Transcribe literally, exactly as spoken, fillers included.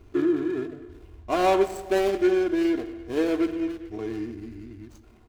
I was standing in a heavenly place.